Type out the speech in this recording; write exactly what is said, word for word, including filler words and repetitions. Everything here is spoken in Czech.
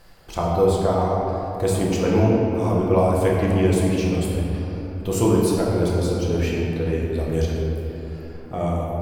přátelská ke svým členům a aby byla efektivní ve svých činnostech. To jsou věci, na které jsme se především tedy zaměřili.